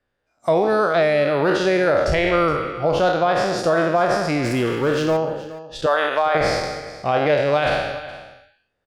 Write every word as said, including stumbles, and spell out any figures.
owner and originator of Tamer hole shot devices, starting devices. He's the original starting device. Uh, you guys know last